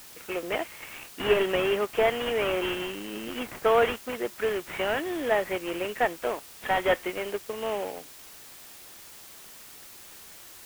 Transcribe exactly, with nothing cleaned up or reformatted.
de Colombia, y él me dijo que a nivel histórico y de producción la serie le encantó. O sea, ya teniendo como